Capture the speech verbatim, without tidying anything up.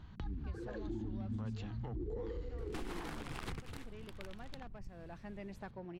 que somos su afición. Vaya, poco. Es increíble con lo mal que le ha pasado la gente en esta comunidad.